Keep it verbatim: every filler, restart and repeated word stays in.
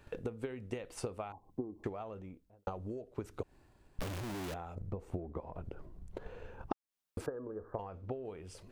at the very depths of our spirituality and our walk with God and who we are before God. I'm a family of five boys.